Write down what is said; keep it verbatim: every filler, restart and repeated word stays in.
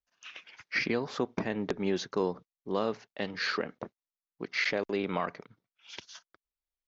She also penned the musical "Love and Shrimp" with Shelly Markham.